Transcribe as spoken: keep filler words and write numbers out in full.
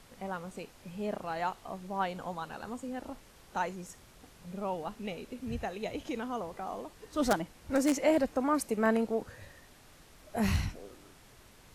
elämäsi herra ja vain oman elämäsi herra. Tai siis rouva, neiti, mitä liian ikinä haluakaan olla. Susani? No siis ehdottomasti mä niinku... Äh,